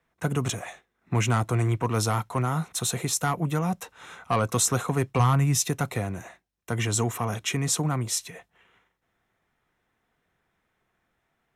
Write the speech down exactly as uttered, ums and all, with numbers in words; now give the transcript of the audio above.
Tak dobře, možná to není podle zákona, co se chystá udělat, ale to Slechovi plány jistě také ne, takže zoufalé činy jsou na místě.